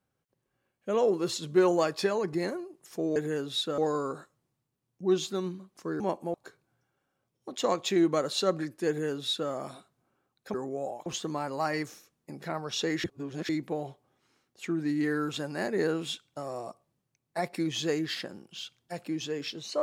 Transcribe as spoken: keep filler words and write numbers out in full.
Hello, this is Bill Lytell again for it is uh, for Wisdom for Your Monk. I'll talk to you about a subject that has uh, come to walk most of my life in conversation with people through the years, and that is uh, accusations. Accusations.